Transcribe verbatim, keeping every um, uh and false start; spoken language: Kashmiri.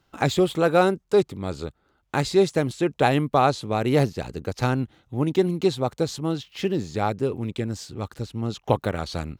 اسہِ اوس لگان تٔتھۍ مزٕ اسہِ ٲسۍ تمہِ سۭتۍ ٹایِم پاس واریاہ زیادٕ گژھان ؤنکیٚن کِس وقتس منٛز چھِنہٕ زیادٕ ؤنکیٚن کِس وقتس منٛز کۄکر آسان۔